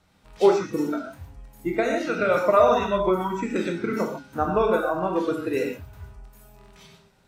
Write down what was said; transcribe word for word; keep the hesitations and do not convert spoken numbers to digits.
Очень круто. И, конечно же, фараон не мог бы научиться этим трюкам намного-намного быстрее.